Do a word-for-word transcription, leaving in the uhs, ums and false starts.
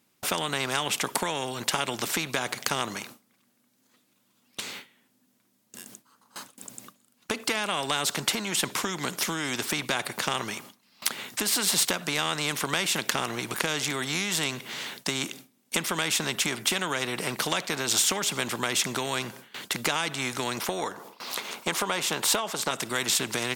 A fellow named Alistair Crowell entitled The Feedback Economy. Big data allows continuous improvement through the feedback economy. This is a step beyond the information economy because you are using the information that you have generated and collected as a source of information going to guide you going forward. Information itself is not the greatest advantage.